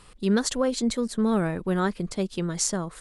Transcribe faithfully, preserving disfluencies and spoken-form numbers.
You must wait until tomorrow, when I can take you myself.